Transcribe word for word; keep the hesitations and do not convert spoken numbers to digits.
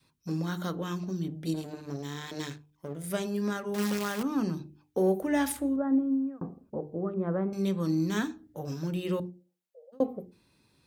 mu mwaka gwa nkumi bbiri mu munaana oluvannyuma lw'omuwala ono okulafuubana ennyo okuwonya banne bonna omuliro.